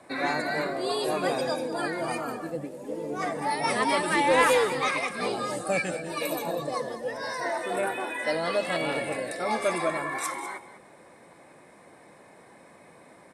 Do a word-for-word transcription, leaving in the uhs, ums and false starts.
Kalau ada kan kamu kali banyak.